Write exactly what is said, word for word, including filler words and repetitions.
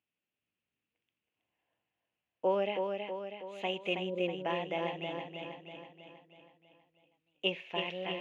Ora, ora, ora fai tenere in bada la mente e farla